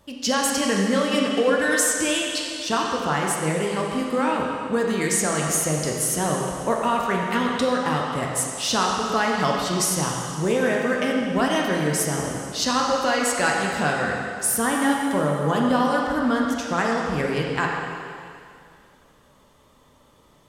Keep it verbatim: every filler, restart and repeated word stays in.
Just hit a million orders stage? Shopify's there to help you grow. Whether you're selling scented soap or offering outdoor outfits, Shopify helps you sell wherever and whatever you're selling. Shopify's got you covered. Sign up for a one dollar per month trial period at